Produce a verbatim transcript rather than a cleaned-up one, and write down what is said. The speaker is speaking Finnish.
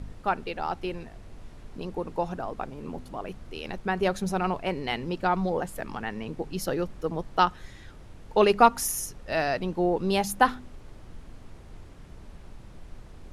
kandidaatin niin kuin kohdalta niin mut valittiin. Et mä en tiedä, onko mä sanonut ennen, mikä on mulle semmoinen niin kuin iso juttu, mutta oli kaksi äh, niin kuin miestä,